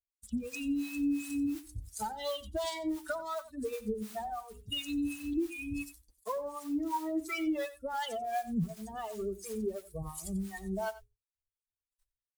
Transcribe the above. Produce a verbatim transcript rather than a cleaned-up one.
me. I've been caught living healthy. Oh, you will be a crying, and I will be a crying, and I